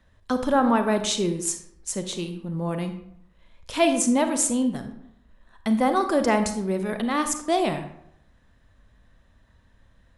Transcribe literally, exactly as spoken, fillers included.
"I'll put on my red shoes," said she one morning. "Kay has never seen them, and then I'll go down to the river and ask there."